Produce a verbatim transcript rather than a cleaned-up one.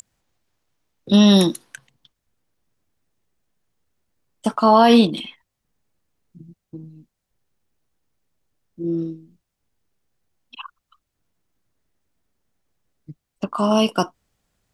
うん。めっちゃ可愛いね。うん。うん。めっちゃ可愛かった。